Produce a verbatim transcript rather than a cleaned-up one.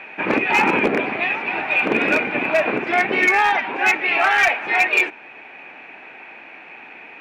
Turkey right! Turkey right! Turkey